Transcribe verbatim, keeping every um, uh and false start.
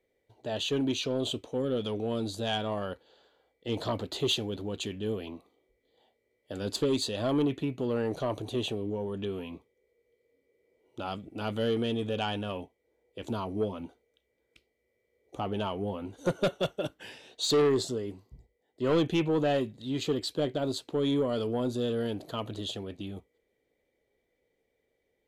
that shouldn't be showing support are the ones that are in competition with what you're doing. And let's face it, how many people are in competition with what we're doing? Not, not very many that I know, if not one. Probably not one. Seriously, the only people that you should expect not to support you are the ones that are in competition with you.